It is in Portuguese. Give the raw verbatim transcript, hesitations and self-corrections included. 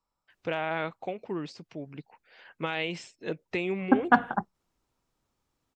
para concurso público. Mas eu tenho muito.